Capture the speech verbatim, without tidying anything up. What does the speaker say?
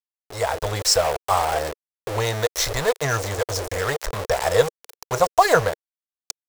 Yeah, I believe so. Uh, when she did an interview that was very combative with a fireman.